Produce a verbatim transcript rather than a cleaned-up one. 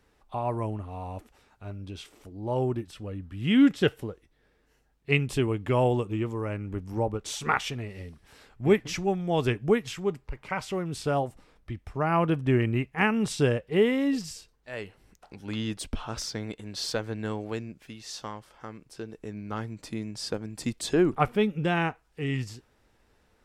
our own half and just flowed its way beautifully into a goal at the other end with Robert smashing it in. Which one was it? Which would Picasso himself be proud of doing? The answer is... A. Leeds passing in seven nil win v Southampton in nineteen seventy-two. I think that is